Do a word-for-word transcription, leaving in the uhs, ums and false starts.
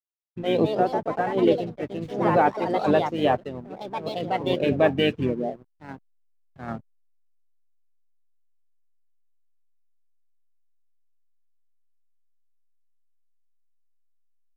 नहीं नहीं उतना तो पता नहीं लेकिन ट्रेकिंग शूज़ आते तो अलग से ही आते होंगे। एक बार देख एक बार देख एक बार देख लिया जाए। हाँ। हाँ।